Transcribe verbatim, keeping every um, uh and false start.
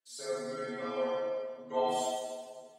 seven, nine, golf.